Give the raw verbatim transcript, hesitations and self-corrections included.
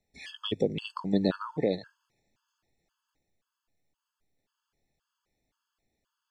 Pra mim recomendar, né?